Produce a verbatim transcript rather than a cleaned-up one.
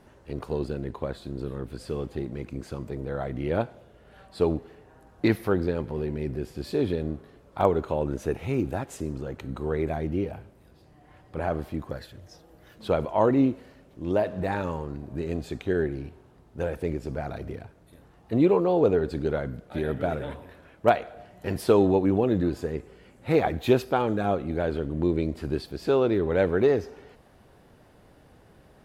and close-ended questions in order to facilitate making something their idea. So if, for example, they made this decision, I would have called and said, hey, that seems like a great idea, but I have a few questions. So I've already let down the insecurity that I think it's a bad idea. Yeah. And you don't know whether it's a good idea or a bad idea. Right. And so what we want to do is say, hey, I just found out you guys are moving to this facility or whatever it is.